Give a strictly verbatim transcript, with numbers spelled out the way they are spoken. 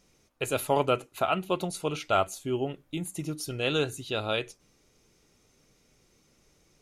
Es erfordert verantwortungsvolle Staatsführung, institutionelle Sicherheit.